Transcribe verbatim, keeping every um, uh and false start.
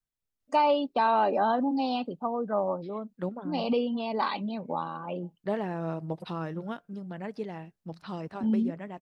Cái trời ơi, muốn nghe thì thôi rồi luôn. Đúng rồi, Nghe đi nghe lại nghe hoài. đó là một thời luôn á, nhưng mà nó chỉ là một thời thôi, bây giờ nó đã